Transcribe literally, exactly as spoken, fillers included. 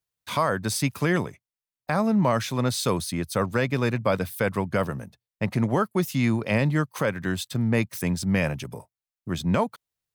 It's hard to see clearly. Allen Marshall and Associates are regulated by the federal government and can work with you and your creditors to make things manageable. There is no